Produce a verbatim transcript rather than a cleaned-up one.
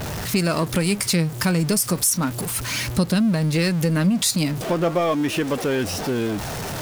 Chwilę o projekcie Kalejdoskop Smaków. Potem będzie dynamicznie. Podobało mi się, bo to jest